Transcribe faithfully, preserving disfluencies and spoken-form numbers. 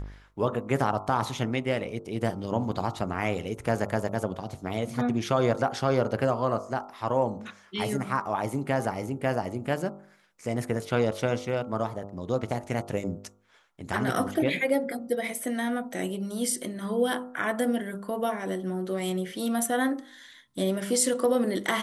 وجيت عرضتها على السوشيال ميديا، لقيت ايه ده، نوران متعاطفه معايا، لقيت كذا كذا كذا متعاطف معايا، لقيت حد مم. بيشير، لا شير ده كده غلط، لا حرام، عايزين ايوه. حق، وعايزين كذا، عايزين كذا، عايزين كذا. تلاقي ناس كده تشير شير شير مره واحده، الموضوع بتاعك طلع ترند. انت عندك انا اكتر المشكله. حاجه بجد بحس انها ما بتعجبنيش ان هو عدم الرقابه على الموضوع. يعني في مثلا، يعني ما فيش رقابه من الاهل